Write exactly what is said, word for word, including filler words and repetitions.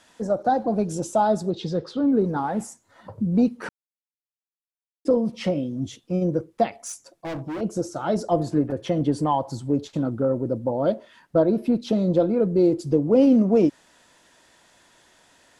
is a type of exercise which is extremely nice because little change in the text of the exercise. Obviously, the change is not switching a girl with a boy, but if you change a little bit the way in which